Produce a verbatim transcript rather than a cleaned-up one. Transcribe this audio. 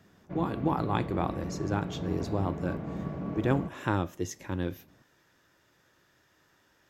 What, what I like about this is actually as well that we don't have this kind of